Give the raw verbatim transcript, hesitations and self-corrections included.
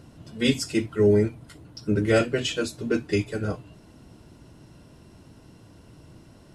Weeds keep growing, and the garbage has to be taken out.